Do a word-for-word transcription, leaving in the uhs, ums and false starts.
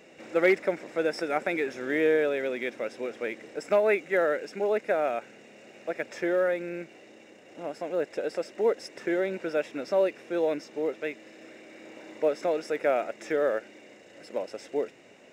The ride comfort for this is, I think it's really, really good for a sports bike. It's not like your, it's more like a, like a touring, no, it's not really, it's a sports touring position. It's not like full on sports bike, but it's not just like a, a tour. Well, it's a sports